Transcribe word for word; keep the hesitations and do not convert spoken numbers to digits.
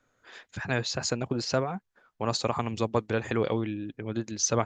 فاحنا يستحسن ناخد السبعة. وانا الصراحة انا مظبط بلال حلو قوي لمدة السبع